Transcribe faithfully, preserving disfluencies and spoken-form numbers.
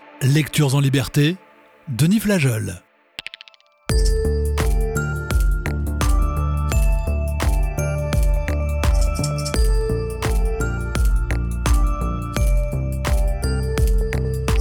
Lectures en liberté, Denis Flageol.